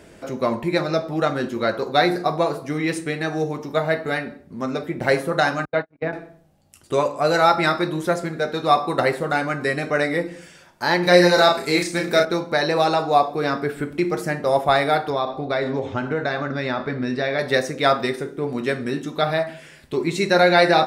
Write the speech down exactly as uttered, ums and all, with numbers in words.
चुका हूँ, ठीक है, मतलब पूरा मिल चुका है। तो गाइज अब जो ये स्पिन है वो हो चुका है ट्वेंट मतलब कि ढाई सौ डायमंड का, ठीक है। तो अगर आप यहाँ पे दूसरा स्पिन करते हो तो आपको ढाई सौ डायमंड देने पड़ेंगे। एंड गाइज अगर आप एक स्पिन करते हो पहले वाला, वो आपको यहाँ पे फिफ्टी परसेंट ऑफ आएगा, तो आपको गाइज वो हंड्रेड डायमंड में यहाँ पे मिल जाएगा, जैसे कि आप देख सकते हो मुझे मिल चुका है। तो इसी तरह गाइज आप